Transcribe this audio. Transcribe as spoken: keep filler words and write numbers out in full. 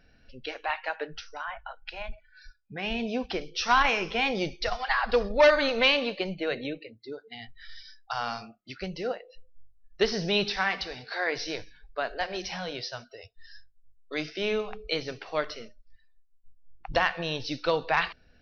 You can get back up and try again. Man, you can try again. You don't have to worry, man. You can do it. You can do it, man. Um, you can do it. This is me trying to encourage you. But let me tell you something. Review is important. That means you go back